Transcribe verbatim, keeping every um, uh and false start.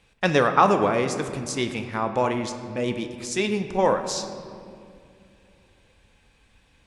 And there are other ways of conceiving how bodies may be exceeding porous.